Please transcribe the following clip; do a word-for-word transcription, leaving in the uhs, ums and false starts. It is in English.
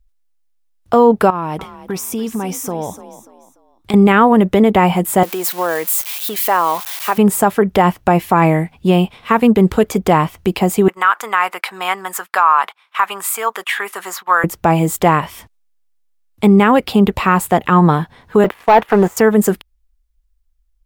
O God, receive my soul." And now when Abinadi had said these words, he fell, having suffered death by fire, yea, having been put to death, because he would not deny the commandments of God, having sealed the truth of his words by his death. And now it came to pass that Alma, who had fled from the servants of